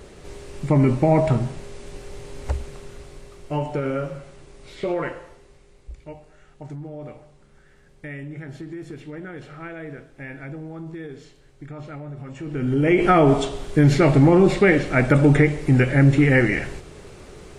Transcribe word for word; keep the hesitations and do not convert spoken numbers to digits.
from the bottom of the solid of, of the model. And you can see this is right now it's highlighted, and I don't want this because I want to control the layout instead of the model space. I double click in the empty area.